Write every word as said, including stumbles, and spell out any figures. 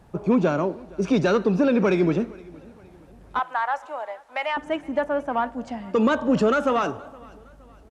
क्यों जा रहा हूँ इसकी इजाजत तुमसे लेनी पड़ेगी मुझे। आप नाराज क्यों हो रहे हैं? मैंने आपसे एक सीधा साधा सवाल पूछा है। तो मत पूछो ना सवाल।